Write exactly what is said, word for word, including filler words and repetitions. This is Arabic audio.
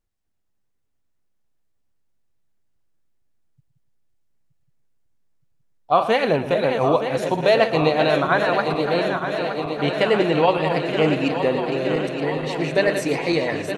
اه فعلا فعلا، هو بس خد بالك ان انا معانا واحد ياباني بيتكلم ان الوضع هناك غالي جدا، مش مش بلد سياحيه يعني.